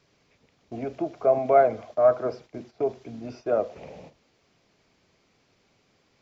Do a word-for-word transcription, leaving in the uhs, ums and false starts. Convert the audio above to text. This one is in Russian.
ютуб комбайн акрос пятьсот пятьдесят.